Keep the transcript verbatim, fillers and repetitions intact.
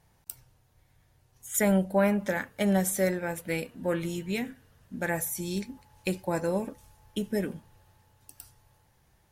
Se encuentra en las selvas de Bolivia, Brasil, Ecuador y Perú.